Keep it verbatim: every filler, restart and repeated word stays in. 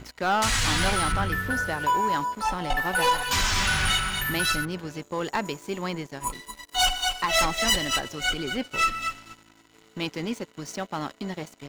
corps en orientant les pouces vers le haut et en poussant les bras vers l'arrière. Maintenez vos épaules abaissées loin des oreilles. Attention de ne pas hausser les épaules. Maintenez cette position pendant une respiration.